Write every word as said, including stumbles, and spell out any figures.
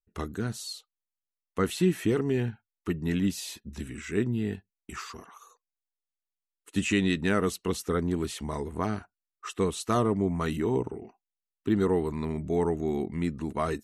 погас, по всей ферме поднялись движение и шорох. В течение дня распространилась молва, что старому майору, премированному Борову Мидлвайт